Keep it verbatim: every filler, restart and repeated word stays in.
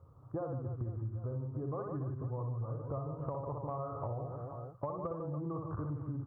Ja, liebe Krimis, wenn ihr neugierig geworden seid, dann schaut doch mal auf online Bindestrich krimi